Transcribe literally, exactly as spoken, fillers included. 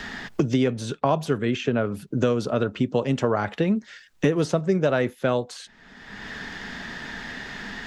the obs- observation of those other people interacting, it was something that I felt